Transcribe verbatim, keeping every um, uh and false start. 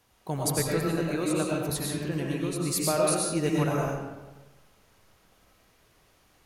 Como aspectos negativos, la confusión entre enemigos, disparos y decorado.